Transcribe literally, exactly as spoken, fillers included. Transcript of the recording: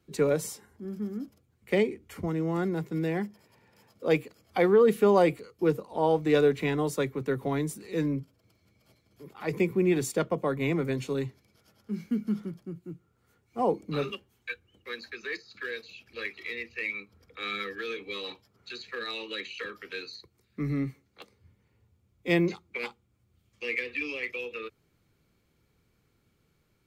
to us. Mm-hmm. Okay, twenty-one, nothing there. Like, I really feel like with all the other channels, like with their coins, and I think we need to step up our game eventually. oh, no. I love coins because they stretch like anything uh, really well, just for how like sharp it is. Mm-hmm. And but, like I do like all the